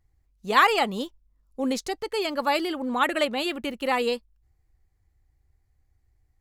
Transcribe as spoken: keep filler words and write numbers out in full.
யாருயா நீ? உன்னிஷ்டத்துக்கு எங்க வயலில் உன் மாடுகளை மேய விட்டிருக்கிறாயே!